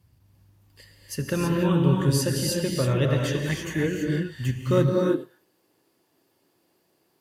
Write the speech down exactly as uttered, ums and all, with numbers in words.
Cet amendement est donc satisfait par la rédaction actuelle du code